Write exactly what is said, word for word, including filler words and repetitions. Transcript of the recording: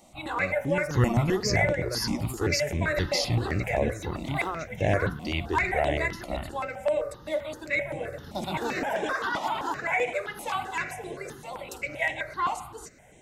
You know, For another example, see the first conviction in California, that of David Ryan Klan. Want to vote. There goes the neighborhood. Right? It would sound absolutely silly, and yet across the